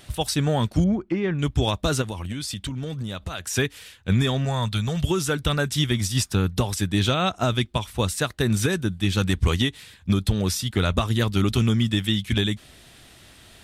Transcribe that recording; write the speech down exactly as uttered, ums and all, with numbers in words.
forcément un coût et elle ne pourra pas avoir lieu si tout le monde n'y a pas accès. Néanmoins, de nombreuses alternatives existent d'ores et déjà, avec parfois certaines aides déjà déployées. Notons aussi que la barrière de l'autonomie des véhicules électriques